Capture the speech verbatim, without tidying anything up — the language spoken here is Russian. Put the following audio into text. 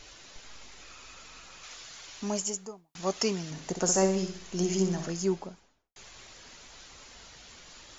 Мы здесь дома. Вот именно. Ты позови Левиного Юга.